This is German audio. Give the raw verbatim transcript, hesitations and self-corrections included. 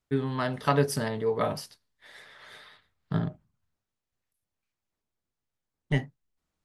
wie du in meinem traditionellen Yoga hast. Ja. Ja.